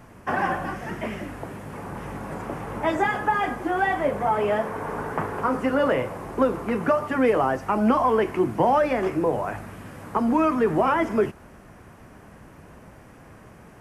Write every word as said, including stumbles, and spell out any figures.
Is that bad too heavy for you? Auntie Lily, look, you've got to realise I'm not a little boy anymore. I'm worldly wise,